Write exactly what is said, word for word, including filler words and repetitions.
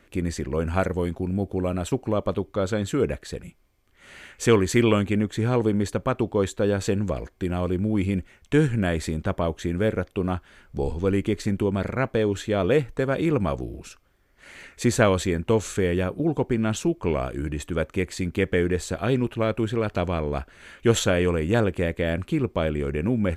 Kini silloin harvoin kun mukulana suklaapatukkaa sain syödäkseni. Se oli silloinkin yksi halvimmista patukoista ja sen valttina oli muihin töhnäisiin tapauksiin verrattuna vohvelikeksin tuoma rapeus ja lehtevä ilmavuus. Sisäosien toffee ja ulkopinnan suklaa yhdistyvät keksin kepeydessä ainutlaatuisella tavalla, jossa ei ole jälkeäkään kilpailijoiden ummehtumisesta